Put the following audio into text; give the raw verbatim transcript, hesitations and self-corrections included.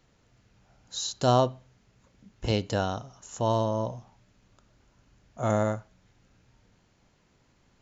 Stop beta for a